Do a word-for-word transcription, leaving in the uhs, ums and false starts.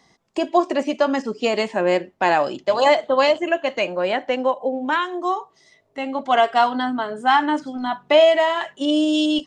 ¿Qué postrecito me sugieres a ver para hoy? Te voy a, te voy a decir lo que tengo, ¿ya? Tengo un mango, tengo por acá unas manzanas, una pera y